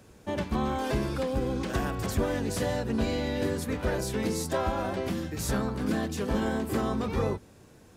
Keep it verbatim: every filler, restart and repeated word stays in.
After twenty-seven years we press restart. It's something that you learn from a broken